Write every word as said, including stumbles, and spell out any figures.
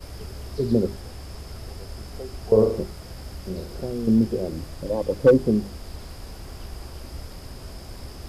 administration work and claims and, and applications